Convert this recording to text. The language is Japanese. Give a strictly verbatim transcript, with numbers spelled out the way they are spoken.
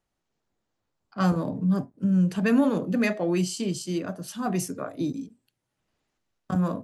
あの、ま、うん、食べ物、でもやっぱ美味しいし、あとサービスがいい。あの、